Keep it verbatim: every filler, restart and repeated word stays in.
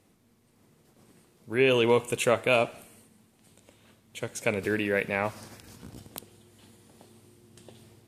Really woke the truck up. Truck's kind of dirty right now.